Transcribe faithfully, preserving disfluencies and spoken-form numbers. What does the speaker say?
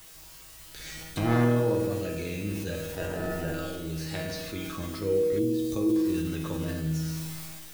However, games that allow with hands-free control, please post it in the comments.